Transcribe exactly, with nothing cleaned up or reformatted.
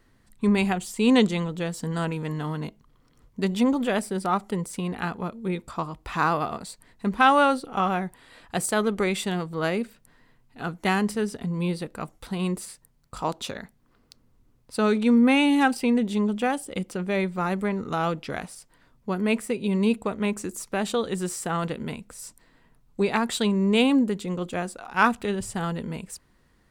You may have seen a jingle dress and not even known it. The jingle dress is often seen at what we call powwows. And powwows are a celebration of life, of dances and music, of Plains culture. So you may have seen the jingle dress. It's a very vibrant, loud dress. What makes it unique, what makes it special is the sound it makes. We actually named the jingle dress after the sound it makes.